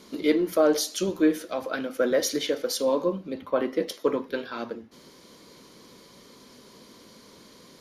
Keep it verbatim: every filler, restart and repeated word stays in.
ebenfalls Zugriff auf eine verlässliche Versorgung mit Qualitätsprodukten haben.